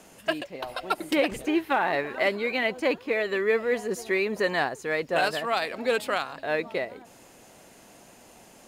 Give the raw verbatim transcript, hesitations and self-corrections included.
detail. sixty-five, and you're going to take care of the rivers, the streams, and us, right, Donna? That's right. I'm going to try. Okay.